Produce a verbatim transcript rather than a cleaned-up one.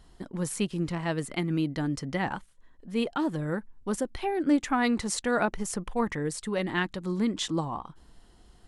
was seeking to have his enemy done to death. The other was apparently trying to stir up his supporters to an act of lynch law.